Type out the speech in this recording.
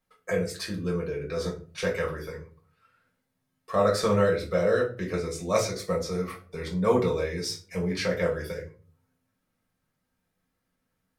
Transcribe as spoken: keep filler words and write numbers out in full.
and it's too limited. It doesn't check everything. Product Sonar is better because it's less expensive, there's no delays, and we check everything.